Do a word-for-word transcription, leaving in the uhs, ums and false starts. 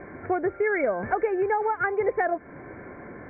For the cereal. Okay, you know what? I'm gonna settle.